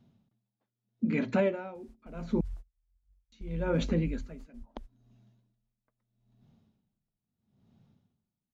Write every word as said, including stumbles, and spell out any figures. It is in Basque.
Gertaera hau arazo baten hasiera besterik ez da izango.